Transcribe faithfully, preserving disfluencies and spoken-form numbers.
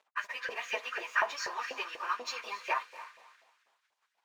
Ha scritto diversi articoli e saggi su morfi temi economici e finanziari.